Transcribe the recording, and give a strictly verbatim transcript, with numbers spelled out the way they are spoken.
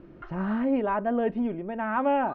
ใช่ร้านนั้นเลยที่อยู่ริมแม่น้ำอ่ะ